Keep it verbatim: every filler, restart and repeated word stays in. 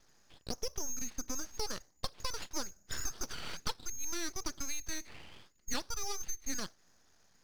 A potom, když se to nestane, tak jsme naštvaný. A chodíme jako takový ty, já to nemám říct jinak.